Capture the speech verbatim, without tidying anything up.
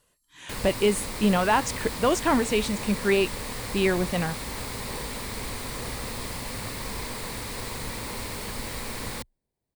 But is, you know, that's those conversations can create fear within our.